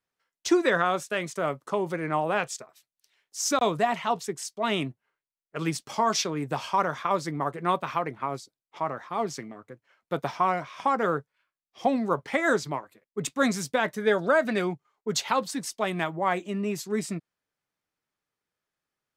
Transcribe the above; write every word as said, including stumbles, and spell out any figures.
to their house thanks to COVID and all that stuff. So that helps explain, at least partially, the hotter housing market, not the housing house, hotter housing market, but the hotter home repairs market, which brings us back to their revenue, which helps explain that why in these recent